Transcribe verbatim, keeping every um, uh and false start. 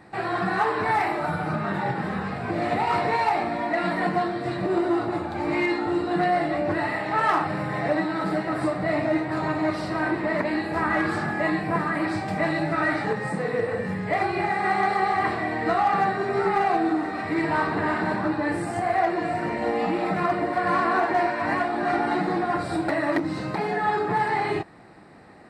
Ele faz, ele faz, ele faz você. Ele é dono do ouro e da prata tudo é seu. Incalculável é o tamanho do nosso Deus. E não tem